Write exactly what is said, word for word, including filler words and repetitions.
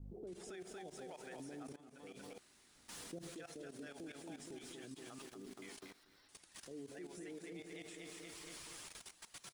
also for profits and money. Just as there will be false teachers among you. They will seek to